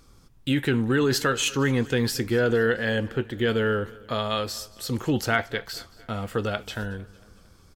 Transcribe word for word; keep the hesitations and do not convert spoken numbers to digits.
you can really start stringing things together and put together uh, some cool tactics uh, for that turn.